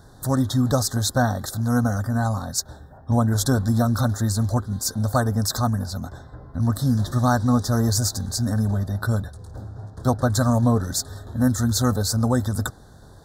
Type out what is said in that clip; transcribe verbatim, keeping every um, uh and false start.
forty-two Duster Spags from their American allies, who understood the young country's importance in the fight against communism and were keen to provide military assistance in any way they could. Built by General Motors and entering service in the wake of the